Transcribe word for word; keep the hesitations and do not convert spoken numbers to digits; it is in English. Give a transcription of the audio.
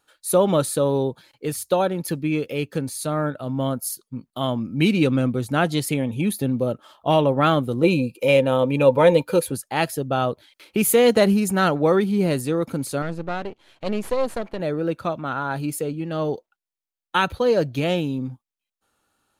So much so it's starting to be a concern amongst um, media members, not just here in Houston, but all around the league. And, um, you know, Brandon Cooks was asked about, he said that he's not worried. He has zero concerns about it. And he said something that really caught my eye. He said, you know, I play a game